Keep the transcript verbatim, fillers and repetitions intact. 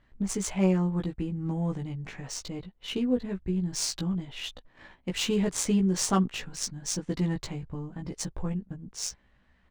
Missus Hale would have been more than interested. She would have been astonished if she had seen the sumptuousness of the dinner table and its appointments.